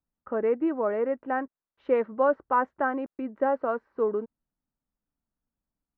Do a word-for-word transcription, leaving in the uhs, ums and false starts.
खरेदी वळेरेंतल्यान Chef Boss pasta आनी पिझ्झा सॉस सोडून